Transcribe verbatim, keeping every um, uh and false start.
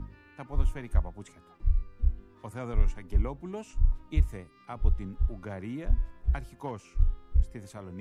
τα ποδοσφαιρικά παπούτσια του. Ο Θεόδωρος Αγγελόπουλος ήρθε από την Ουγγαρία, αρχικώς στη Θεσσαλονίκη,